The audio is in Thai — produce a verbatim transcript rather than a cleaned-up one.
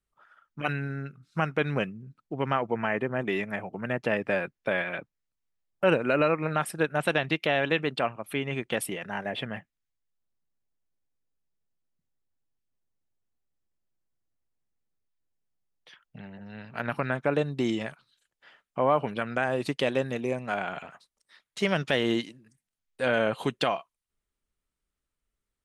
มันมันเป็นเหมือนอุปมาอุปไมยได้ไหมหรือยังไงผมก็ไม่แน่ใจแต่แต่เออแล้วแล้วแล้วนักแสดงนักแสดงที่แกเล่นเป็นจอห์นคอฟฟี่นี่คือแกเสียนานแล้วใช่ไหมอืมอันนั้นคนนั้นก็เล่นดีอะเพราะว่าผมจำได้ที่แกเล่นในเรื่องเอ่อที่มันไปเอ่อขุดเจาะ